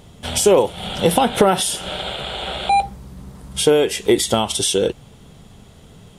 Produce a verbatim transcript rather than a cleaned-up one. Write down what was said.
So, if I press search, it starts to search.